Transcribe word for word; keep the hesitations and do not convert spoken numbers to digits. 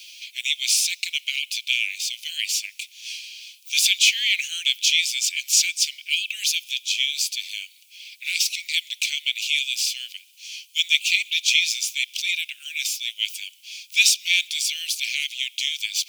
and he was sick and about to die, so very sick. The centurion heard of Jesus and sent some elders of the Jews to him, asking him to come and heal his servant. When they came to Jesus, they pleaded earnestly with him, "This man deserves to have you do this,